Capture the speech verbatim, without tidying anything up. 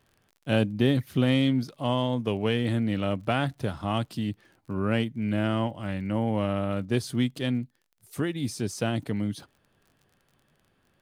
Uh, the Flames all the way, Hanila. Back to hockey right now. I know uh, this weekend, Freddie Sasakamoose